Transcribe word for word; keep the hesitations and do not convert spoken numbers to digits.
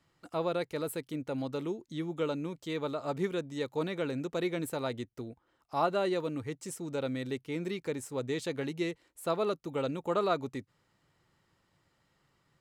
ಅವರ ಕೆಲಸಕ್ಕಿಂತ ಮೊದಲು, ಇವುಗಳನ್ನು ಕೇವಲ ಅಭಿವೃದ್ಧಿಯ ಕೊನೆಗಳೆಂದು ಪರಿಗಣಿಸಲಾಗಿತ್ತು, ಆದಾಯವನ್ನು ಹೆಚ್ಚಿಸುವುದರ ಮೇಲೆ ಕೇಂದ್ರೀಕರಿಸುವ ದೇಶಗಳಿಗೆ ಸವಲತ್ತುಗಳನ್ನು ಕೊಡಲಾಗುತ್ತಿತ್ತು.